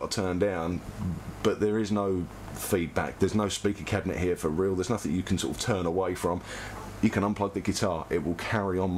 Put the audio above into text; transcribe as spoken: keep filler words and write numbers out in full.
turn down, but there is no feedback, there's no speaker cabinet here for real, there's nothing you can sort of turn away from. You can unplug the guitar, it will carry on